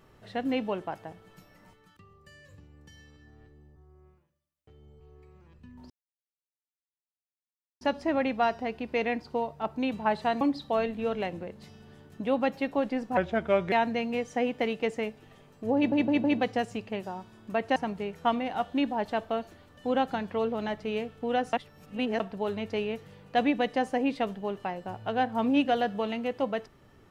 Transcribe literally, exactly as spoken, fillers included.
अक्षर नहीं बोल पाता है। सबसे बड़ी बात है कि पेरेंट्स को अपनी भाषा, डोंट स्पॉइल योर लैंग्वेज। जो बच्चे को जिस भाषा का ज्ञान देंगे सही तरीके से, वही भाई भाई भाई बच्चा सीखेगा, बच्चा समझे। हमें अपनी भाषा पर पूरा कंट्रोल होना चाहिए, पूरा भी शब्द बोलने चाहिए, तभी बच्चा सही शब्द बोल पाएगा। अगर हम ही गलत बोलेंगे तो बच्चा